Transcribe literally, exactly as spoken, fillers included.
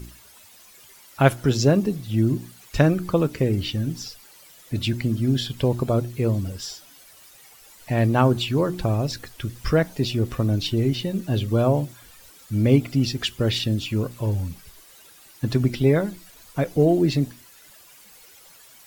I've presented you ten collocations that you can use to talk about illness. And now it's your task to practice your pronunciation as well, make these expressions your own. And to be clear, I always